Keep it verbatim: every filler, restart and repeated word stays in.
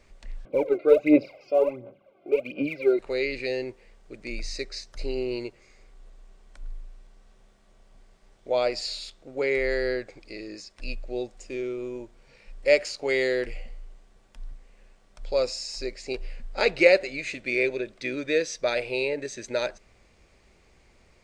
Open parentheses, some maybe easier equation would be sixteen y squared is equal to x squared plus sixteen. I get that you should be able to do this by hand. This is not